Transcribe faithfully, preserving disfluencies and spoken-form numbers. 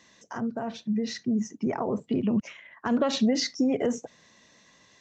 Andras Wisckis Die Ausdehnung. Andras Wiscky ist